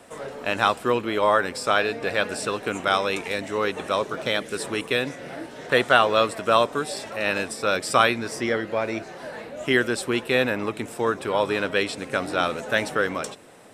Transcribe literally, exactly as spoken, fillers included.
and how thrilled we are and excited to have the Silicon Valley Android Developer Camp this weekend. PayPal loves developers, and it's uh, exciting to see everybody here this weekend, and looking forward to all the innovation that comes out of it. Thanks very much.